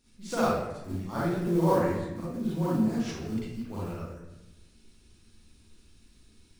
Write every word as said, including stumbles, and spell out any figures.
Besides, in the eyes of the authorities, nothing is more natural than to eat one another.